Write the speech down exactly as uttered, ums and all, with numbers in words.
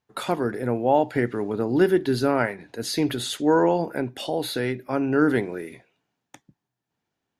covered in a wallpaper with a livid design that seemed to swirl and pulsate unnervingly.